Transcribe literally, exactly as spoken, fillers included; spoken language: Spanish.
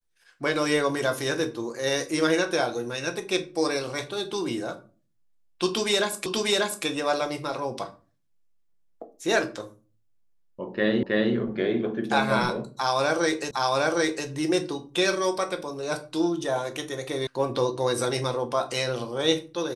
Bueno, Diego, mira, fíjate tú, eh, imagínate algo, imagínate que por el resto de tu vida tú tuvieras, tú tuvieras que llevar la misma ropa, ¿cierto? Ok, ok, ok, lo estoy Ajá, pensando. ahora, re- eh, ahora re- eh, dime tú, ¿qué ropa te pondrías tú ya que tienes que vivir con, to- con esa misma ropa el resto de